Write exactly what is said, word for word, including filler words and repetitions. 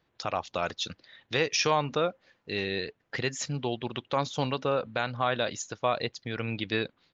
taraftar için. Ve şu anda e, kredisini doldurduktan sonra da ben hala istifa etmiyorum gibi